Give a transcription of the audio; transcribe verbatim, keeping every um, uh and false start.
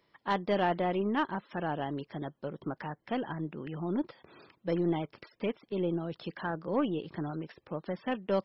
አደራዳሪና አፈራራሚ ከነበሩት መካከል አንዱ የሆኑት በዩናይትድ ስቴትስ ኢሊኖይ ቺካጎ የኢኮኖሚክስ ፕሮፌሰር ዶክ